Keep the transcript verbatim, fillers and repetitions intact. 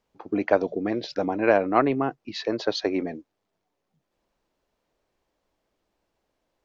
Publicar documents de manera anònima i sense seguiment.